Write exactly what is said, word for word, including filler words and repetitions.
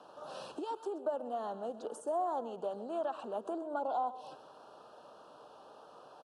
يأتي البرنامج ساندا لرحلة المرأة